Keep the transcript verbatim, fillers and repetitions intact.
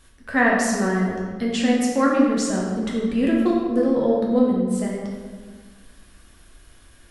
The crab smiled, and transforming herself into a beautiful little old woman, said,